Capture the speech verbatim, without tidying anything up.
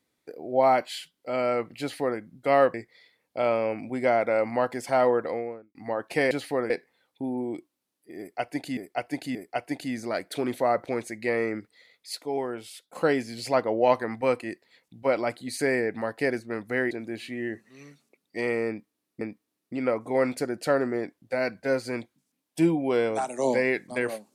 watch uh, just for the garbage. Um, we got uh, Marcus Howard on Marquette just for the who I think he I think he I think he's like twenty-five points a game, scores crazy, just like a walking bucket. But like you said, Marquette has been very good this year, mm-hmm. and and you know going into the tournament that doesn't do well. Not at all. They Not they're at all.